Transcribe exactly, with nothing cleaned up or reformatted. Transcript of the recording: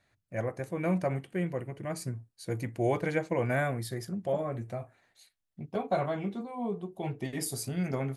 Ela até falou, não, tá muito bem, pode continuar assim. Só que, tipo, outra já falou, não, isso aí você não pode e tal. Então, cara, vai muito do, do contexto, assim, de onde